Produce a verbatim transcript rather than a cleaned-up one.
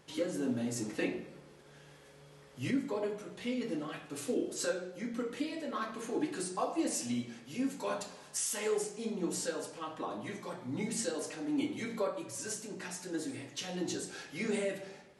Here's the amazing thing. You've got to prepare the night before. So you prepare the night before because obviously you've got sales in your sales pipeline. You've got new sales coming in. You've got existing customers who have challenges. You have